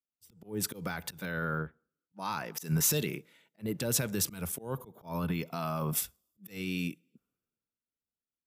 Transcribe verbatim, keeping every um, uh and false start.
The boys go back to their lives in the city. And it does have this metaphorical quality of they